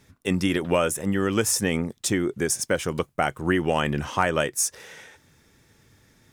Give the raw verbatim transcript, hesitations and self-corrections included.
Indeed it was. And you were listening to this special Look Back, Rewind and Highlights.